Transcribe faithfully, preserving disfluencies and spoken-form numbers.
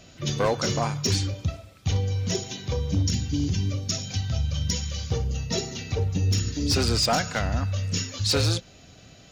Broken Box. This is a sidecar. This is